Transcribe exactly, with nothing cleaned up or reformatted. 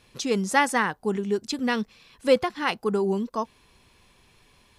truyền ra giả của lực lượng chức năng về tác hại của đồ uống có